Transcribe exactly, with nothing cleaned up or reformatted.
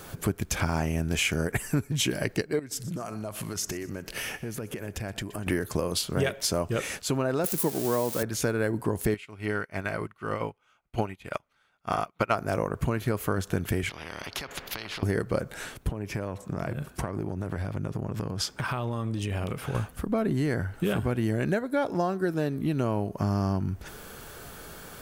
put the tie and the shirt and the jacket. It's not enough of a statement. It's like getting a tattoo under your clothes, right? Yep. So, yep. so when I left the corporate world, I decided I would grow facial hair and I would grow ponytail, uh, but not in that order. Ponytail first, then facial hair. I kept facial hair, but ponytail, I yeah. probably will never have another one of those. How long did you have it for? For about a year. Yeah. For about a year. And it never got longer than, you know, um,